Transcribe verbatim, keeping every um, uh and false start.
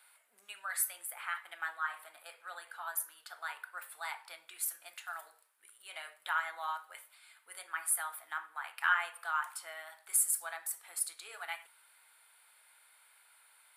numerous things that happened in my life, and it really caused me to like reflect and do some internal, you know, dialogue with within myself. And I'm like, I've got to, this is what I'm supposed to do. And I